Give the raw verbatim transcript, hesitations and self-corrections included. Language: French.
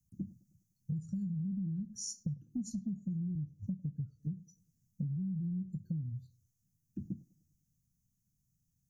Les frères Mobilax ont aussitôt formé leur propre quartet, les Golden Echoes.